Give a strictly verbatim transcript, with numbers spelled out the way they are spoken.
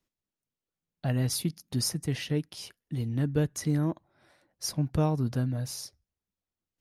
À la suite de cet échec, les Nabatéens s'emparent de Damas.